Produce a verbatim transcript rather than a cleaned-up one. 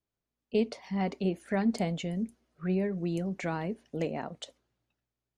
It had a front-engine, rear-wheel drive layout.